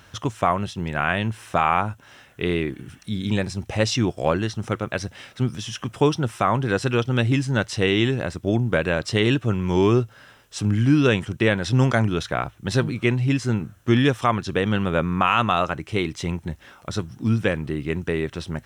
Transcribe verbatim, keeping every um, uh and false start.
Jeg skulle favne sådan min egen far øh, i en eller anden sådan passiv rolle. Sådan folk, altså, sådan, hvis vi skulle prøve sådan at favne det der, så er det også noget med hele tiden at tale, altså Brodenberg der, at tale på en måde, som lyder inkluderende, og så nogle gange lyder skarp. Men så igen hele tiden bølger frem og tilbage mellem at være meget, meget radikalt tænkende, og så udvande det igen bagefter, så man